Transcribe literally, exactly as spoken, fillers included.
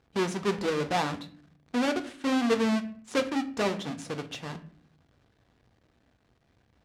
He is a good deal about, a rather free-living, self-indulgent sort of chap.